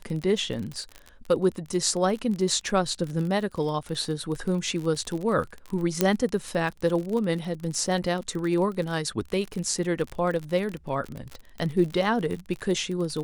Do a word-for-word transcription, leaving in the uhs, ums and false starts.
conditions, but with the dislike and distrust of the medical officers with whom she was to work, who resented the fact that a woman had been sent out to reorganize what they considered a part of their department, and who doubted, because she was a